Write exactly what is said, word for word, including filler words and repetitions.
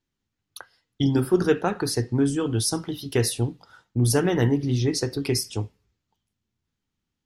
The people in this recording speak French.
Il ne faudrait pas que cette mesure de simplification nous amène à négliger cette question.